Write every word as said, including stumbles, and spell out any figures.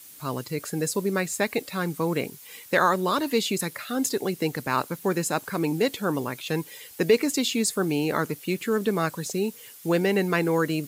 politics, and this will be my second time voting. There are a lot of issues I constantly think about before this upcoming midterm election. The biggest issues for me are the future of democracy, women and minority